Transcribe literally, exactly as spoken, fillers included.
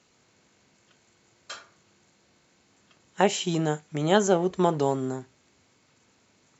афина меня зовут мадонна